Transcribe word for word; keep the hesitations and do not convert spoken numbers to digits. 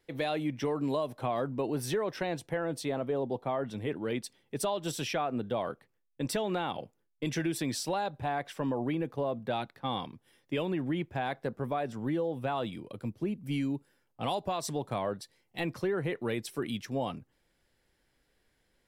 value Jordan Love card, but with zero transparency on available cards and hit rates, it's all just a shot in the dark. Until now. Introducing Slab Packs from arena club dot com, the only repack that provides real value, a complete view on all possible cards, and clear hit rates for each one.